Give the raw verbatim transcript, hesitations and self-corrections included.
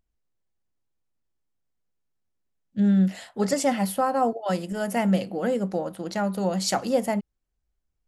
嗯，我之前还刷到过一个在美国的一个博主，叫做小叶在。